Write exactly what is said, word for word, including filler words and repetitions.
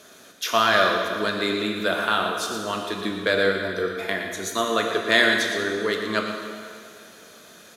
child, when they leave the house, want to do better than their parents. It's not like the parents were waking up